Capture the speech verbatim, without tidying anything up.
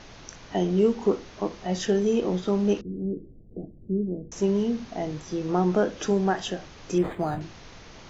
And you could actually also make it that he was singing and he mumbled too much, uh, this one.